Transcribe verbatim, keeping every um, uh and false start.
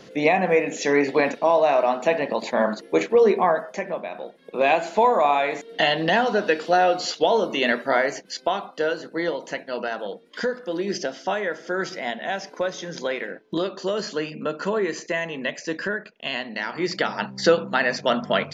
The animated series went all out on technical terms, which really aren't technobabble. That's Four Eyes. And now that the clouds swallowed the Enterprise, Spock does real technobabble. Kirk believes to fire first and ask questions later. Look closely, McCoy is standing next to Kirk, and now he's gone, so minus one point.